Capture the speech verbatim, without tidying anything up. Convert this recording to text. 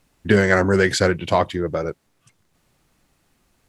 doing, and I'm really excited to talk to you about it.